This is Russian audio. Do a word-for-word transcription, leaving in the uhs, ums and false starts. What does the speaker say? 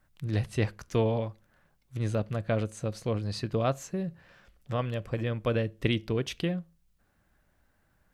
для тех, кто внезапно окажется в сложной ситуации. Вам необходимо подать три точки.